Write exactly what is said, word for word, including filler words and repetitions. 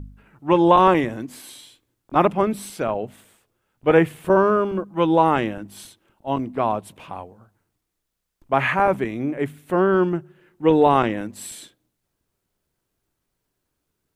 reliance, not upon self, but a firm reliance on God's power. By having a firm reliance,